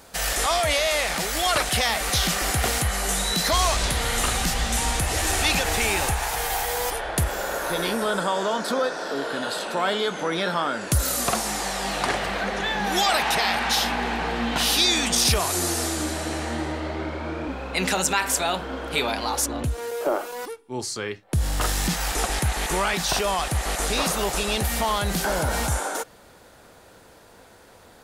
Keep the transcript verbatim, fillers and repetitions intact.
Oh, yeah, what a catch. Caught. Big appeal. Can England hold on to it, or can Australia bring it home? What a catch. Huge shot. In comes Maxwell. He won't last long. Huh. We'll see. Great shot. He's looking in fine form.